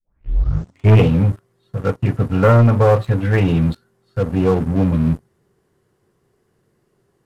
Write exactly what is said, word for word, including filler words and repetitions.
dream so that you could learn about your dreams, said the old woman.